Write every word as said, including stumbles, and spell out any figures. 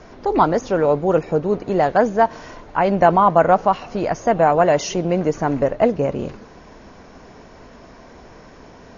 ثم مصر لعبور الحدود إلى غزة عند معبر رفح في السابع والعشرين من ديسمبر الجاري.